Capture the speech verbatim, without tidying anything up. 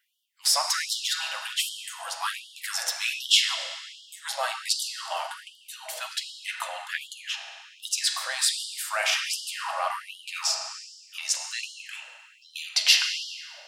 Sometimes you just need to reach for Coors Light because it's made to chill. Coors Light is clear lagered, cold filtered, and cold packaged. It's as crisp and fresh as the Colorado ranges. It is lit you. You to chill you.